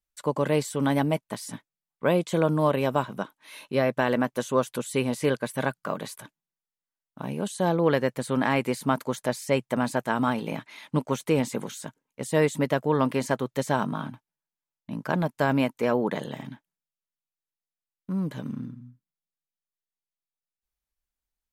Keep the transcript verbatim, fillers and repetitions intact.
koko reissun ajan mettässä. Rachel on nuori ja vahva, ja epäilemättä suostus siihen silkasta rakkaudesta. Vai jos sä luulet, että sun äitis matkustas seitsemänsataa mailia, nukkus tiensivussa ja söis mitä kullonkin satutte saamaan, niin kannattaa miettiä uudelleen. Mm-hmm.